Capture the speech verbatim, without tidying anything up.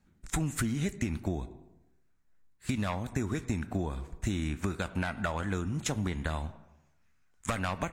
phung phí hết tiền của. Khi nó tiêu hết tiền của thì vừa gặp nạn đói lớn trong miền đó, và nó bắt